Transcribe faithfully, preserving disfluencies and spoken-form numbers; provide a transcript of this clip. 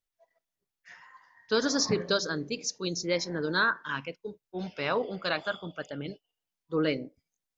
Tots els escriptors antics coincideixen a donar a aquest Pompeu un caràcter completament dolent.